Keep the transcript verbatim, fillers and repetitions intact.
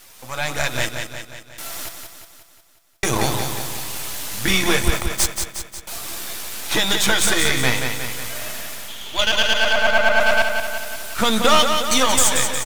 But I ain't got nothing. You be with us. Can the church say amen? Conduct yourself